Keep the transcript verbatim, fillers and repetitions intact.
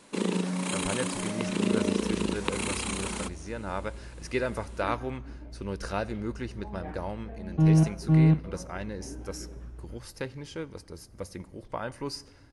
Champagner zu genießen, ohne dass ich zwischendrin irgendwas zu neutralisieren habe. Es geht einfach darum, so neutral wie möglich mit meinem Gaumen in ein Tasting zu gehen. Und das eine ist das Geruchstechnische, was, das, was den Geruch beeinflusst.